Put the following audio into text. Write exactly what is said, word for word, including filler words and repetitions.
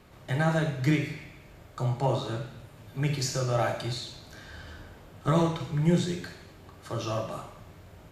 Another Greek composer, Mikis Theodorakis, wrote music for Zorba.